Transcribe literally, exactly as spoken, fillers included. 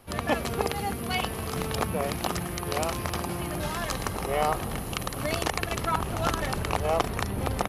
About two minutes late. Okay. Yeah. See the water. Yeah. Rain coming across the water. Yeah.